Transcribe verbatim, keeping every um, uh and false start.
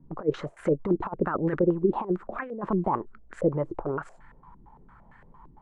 "Gracious sake, don't talk about liberty. We have quite enough of that," said Miss Pross.